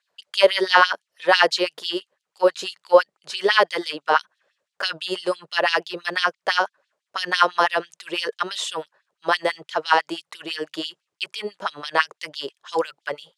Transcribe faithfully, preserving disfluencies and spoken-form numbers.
ꯀꯦꯔꯂꯥ ꯔꯥꯖ꯭ꯌꯒꯤ ꯀꯣꯓꯤꯀꯣꯗ ꯖꯤꯂꯥꯗ ꯂꯩꯕ ꯀꯕꯤꯂꯨꯝꯄꯔꯥꯒꯤ ꯃꯅꯥꯛꯇ ꯄꯅꯥꯃꯔꯝ ꯇꯨꯔꯦꯜ ꯑꯃꯁꯨꯡ ꯃꯅꯟꯊꯥꯕꯥꯗꯤ ꯇꯨꯔꯦꯜꯒꯤ ꯏꯇꯤꯟꯐꯝ ꯃꯅꯥꯛꯇꯒꯤ ꯍꯧꯔꯛꯄꯅꯤ꯫